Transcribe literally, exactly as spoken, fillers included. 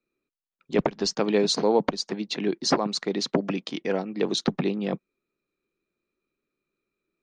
Я предоставляю слово представителю Исламской Республики Иран для выступления.